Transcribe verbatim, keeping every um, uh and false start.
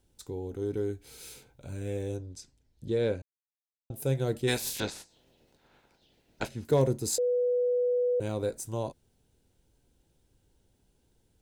score doo doo. And yeah, one thing I guess, just if you've got to decide now, that's not